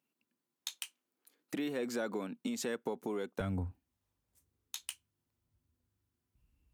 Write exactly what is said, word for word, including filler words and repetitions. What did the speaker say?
Three hexagon inside purple rectangle.